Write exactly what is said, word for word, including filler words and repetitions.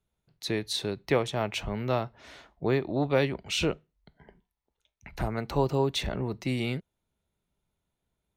这次掉下城的为五百勇士，他们偷偷潜入敌营，